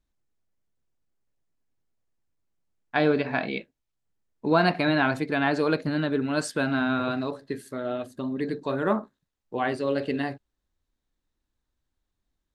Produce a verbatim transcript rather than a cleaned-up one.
ايوه دي حقيقة. وانا كمان على فكره، انا عايز اقول لك ان انا بالمناسبه، انا انا اختي في في تمريض القاهره، وعايز اقول لك انها